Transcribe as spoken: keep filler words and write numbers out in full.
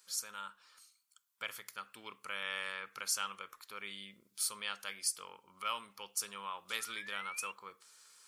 Sena, perfektná túr pre, pre Sunweb, ktorý som ja takisto veľmi podceňoval, bez lídra na celkovej